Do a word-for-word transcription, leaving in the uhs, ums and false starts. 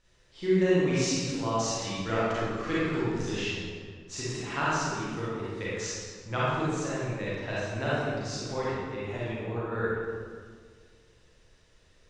Here then we see philosophy brought to a critical position, since it has to be firmly fixed, notwithstanding that it has nothing to support it in heaven or earth.